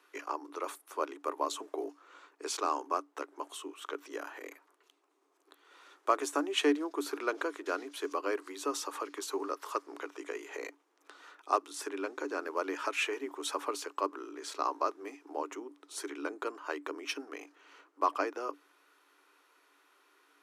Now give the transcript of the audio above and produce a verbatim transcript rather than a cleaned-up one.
आमदरफ्त वाली परवाज़ों को इस्लामाबाद तक मखसूस कर दिया है। पाकिस्तानी शहरियों को श्रीलंका की जानिब से बग़ैर वीज़ा सफ़र की सहूलत ख़त्म कर दी गई है। अब श्रीलंका जाने वाले हर शहरी को सफ़र से कबल इस्लामाबाद में मौजूद श्रीलंकन हाई कमीशन में बाकायदा